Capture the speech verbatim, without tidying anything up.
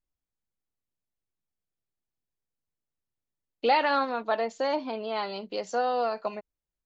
Claro, me parece genial. Empiezo a comentar.